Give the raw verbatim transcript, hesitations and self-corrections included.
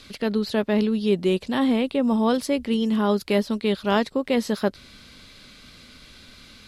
इसका दूसरा पहलू ये देखना है कि माहौल से ग्रीन हाउस गैसों के अखराज को कैसे खत्म